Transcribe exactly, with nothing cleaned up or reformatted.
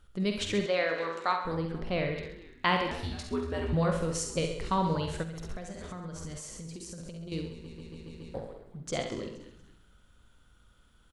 The mixture there were properly prepared. Added heat would metamorphose it calmly from its present harmlessness into something new, deadly.